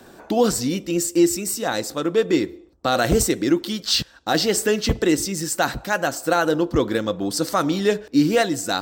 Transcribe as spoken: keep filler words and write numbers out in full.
quatorze itens essenciais para o bebê. Para receber o kit, a gestante precisa estar cadastrada no programa Bolsa Família e realizar